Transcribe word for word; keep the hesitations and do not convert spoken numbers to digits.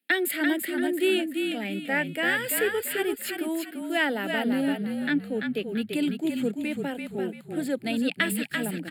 आं सानाखैमोन दि क्लाइन्टआ गासैबो खारिथिखौ होआलाबानो आंखौ टेकनिकेल गुफुर पेपारखौ फोजोबनायनि आसा खालामगोन।